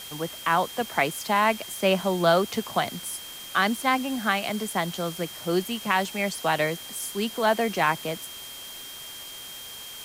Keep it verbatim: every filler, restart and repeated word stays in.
without the price tag, say hello to Quince. I'm snagging high-end essentials like cozy cashmere sweaters, sleek leather jackets,